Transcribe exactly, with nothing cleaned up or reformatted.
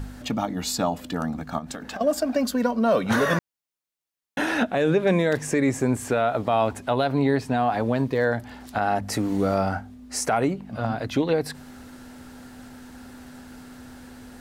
About yourself during the concert. Tell us some things we don't know. You live in I live in New York City since uh, about eleven years now. I went there uh, to uh, study uh, at Juilliard.